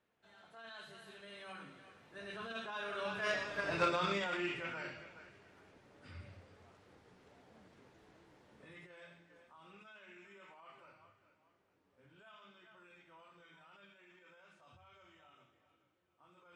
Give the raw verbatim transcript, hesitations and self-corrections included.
എന്റെ നന്ദി അറിയിക്കട്ടെ. എനിക്ക് അന്ന് എഴുതിയ പാട്ട് എല്ലാം ഒന്നും ഇപ്പോഴെനിക്ക് ഓർമ്മയില്ല. ഞാനെല്ലാം എഴുതിയത് സഭാകവിയാണ്. അന്ന്